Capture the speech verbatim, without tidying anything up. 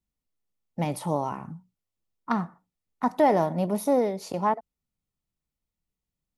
没错啊。啊啊，对了，你不是喜欢